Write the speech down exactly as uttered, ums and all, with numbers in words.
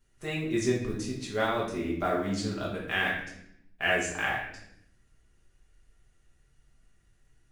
Thing is in potentiality by reason of an act as act.